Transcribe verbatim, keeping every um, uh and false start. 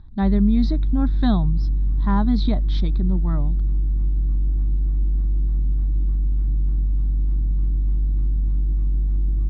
Neither music nor films have as yet shaken the world.